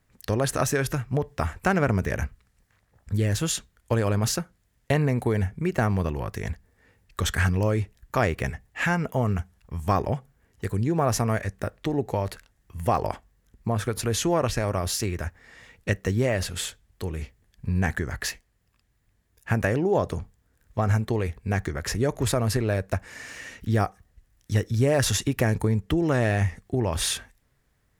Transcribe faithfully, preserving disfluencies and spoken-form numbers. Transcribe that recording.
tollaista asioista, mutta tämän verran mä tiedän. Jeesus oli olemassa ennen kuin mitään muuta luotiin, koska hän loi kaiken. Hän on valo, ja kun Jumala sanoi, että tulkoot valo, mä uskon, että se oli suora seuraus siitä, että Jeesus tuli näkyväksi. Häntä ei luotu, vaan hän tuli näkyväksi. Joku sanoi silleen, että ja, ja Jeesus ikään kuin tulee ulos